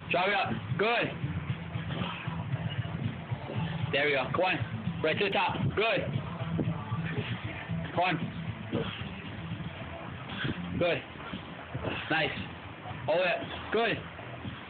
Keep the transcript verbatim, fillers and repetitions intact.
Chop it up. Good. There we go. Come on. Right to the top. Good. Come on. Good. Nice. Hold it. Good.